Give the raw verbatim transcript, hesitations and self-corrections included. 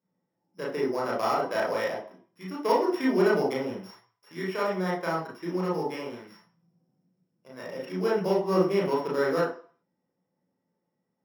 that they went about it that way. I th these are those were two winnable games. So you're shutting Mac down for two winnable games, and if you win both of those games, what's the verdict?